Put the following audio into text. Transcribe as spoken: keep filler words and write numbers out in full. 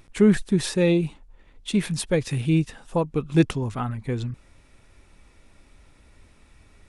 Truth to say, Chief Inspector Heat thought but little of anarchism.